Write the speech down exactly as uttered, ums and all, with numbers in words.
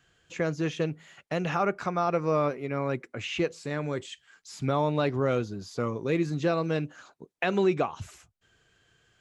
transition and how to come out of a, you know, like a shit sandwich smelling like roses. So ladies and gentlemen, Emily Goff.